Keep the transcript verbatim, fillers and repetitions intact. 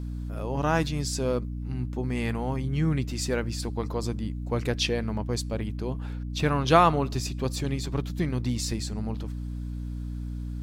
uh, Origins uh, un po' meno, in Unity si era visto qualcosa di qualche accenno ma poi è sparito. C'erano già molte situazioni, soprattutto in Odyssey sono molto